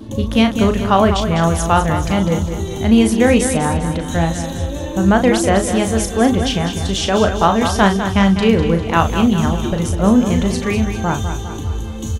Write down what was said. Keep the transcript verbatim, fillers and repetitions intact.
He can't go to college now as father intended, and he is very sad and depressed. But mother says he has a splendid chance to show what father's son can do without any help but his own industry and pluck.